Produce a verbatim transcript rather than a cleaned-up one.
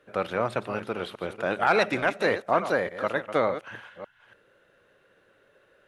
catorce, vamos a poner tu respuesta. ¡Ah, le atinaste! once, correcto.